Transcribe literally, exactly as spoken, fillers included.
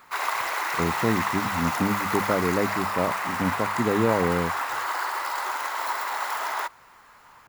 heu, sur YouTube, donc n'hésitez pas à aller liker ça. Ils ont sorti d'ailleurs, heu